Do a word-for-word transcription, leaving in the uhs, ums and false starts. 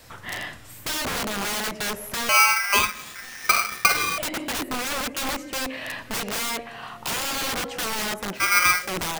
So many managers, so chemistry, but yet all the trials and tribulations